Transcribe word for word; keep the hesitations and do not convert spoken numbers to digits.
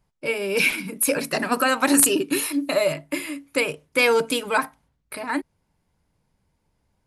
Eh, sí, ahorita no me acuerdo, pero sí. Eh, Te- Teotihuacán.